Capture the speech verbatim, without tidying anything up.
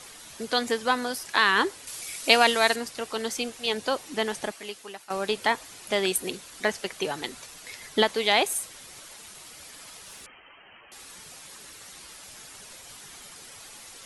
Entonces vamos a evaluar nuestro conocimiento de nuestra película favorita de Disney, respectivamente. ¿La tuya es?